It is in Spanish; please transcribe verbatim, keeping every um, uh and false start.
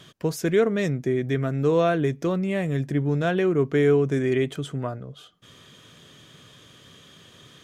Posteriormente demandó a Letonia en el Tribunal Europeo de Derechos Humanos.